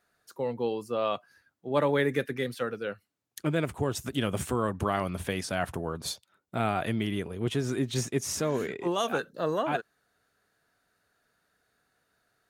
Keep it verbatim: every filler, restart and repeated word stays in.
scoring goals. Uh, what a way to get the game started there. And then, of course, the, you know, the furrowed brow in the face afterwards, uh, immediately, which is it just it's so love it. I love I, it.